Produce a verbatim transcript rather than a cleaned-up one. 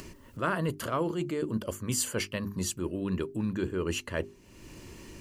war eine traurige und auf Missverständnis beruhende Ungehörigkeit